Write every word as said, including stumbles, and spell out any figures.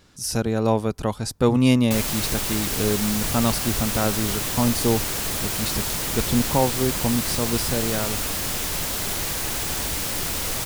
serialowe trochę spełnienie jakiejś takiej ym, fanowskiej fantazji, że w końcu jakiś taki gatunkowy, komiksowy serial